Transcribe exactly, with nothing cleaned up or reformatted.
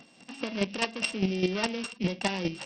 hace retratos individuales de cada hijo.